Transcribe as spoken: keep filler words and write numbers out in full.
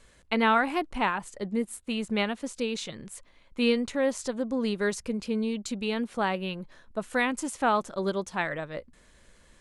An hour had passed amidst these manifestations. The interest of the believers continued to be unflagging, but Francis felt a little tired of it.